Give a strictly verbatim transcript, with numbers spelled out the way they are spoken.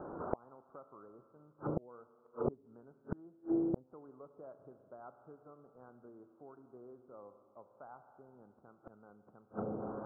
final preparations for his ministry. And so we looked at his baptism and the forty days of, of fasting and, temp- and then temptation.